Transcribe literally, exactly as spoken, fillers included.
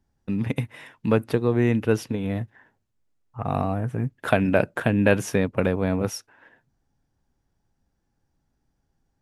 उनमें बच्चों को भी इंटरेस्ट नहीं है। हाँ ऐसे खंडर खंडर से पड़े हुए हैं बस।